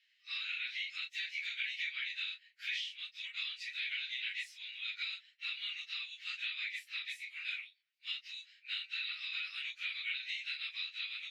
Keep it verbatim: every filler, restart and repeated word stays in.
ಅವರಲ್ಲಿ ಅತ್ಯಧಿಕ ಗಳಿಕೆ ಮಾಡಿದ ಕ್ರಿಶ್ ಮತ್ತು ಡಾನ್ ಚಿತ್ರಗಳಲ್ಲಿ ನಟಿಸುವ ಮೂಲಕ ತಮ್ಮನ್ನು ತಾವು ಭದ್ರವಾಗಿ ಸ್ಥಾಪಿಸಿಕೊಂಡರು ಮತ್ತು ನಂತರ ಅವರ ಅನುಕ್ರಮಗಳಲ್ಲಿ ತನ್ನ ಪಾತ್ರವನ್ನು